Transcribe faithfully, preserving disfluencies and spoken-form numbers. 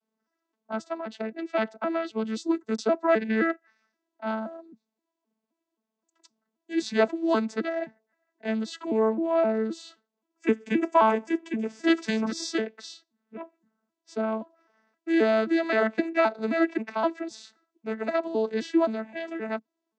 Last time I checked, in fact, I might as well just look this up right here. Um, U C F won today, and the score was fifteen to five, fifteen to fifteen to six. Yep. So the uh, the American the American Conference, they're gonna have a little issue on their hands. They're gonna have